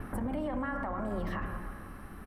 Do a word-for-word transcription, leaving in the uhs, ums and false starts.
จะไม่ได้เยอะมากแต่ว่ามีค่ะ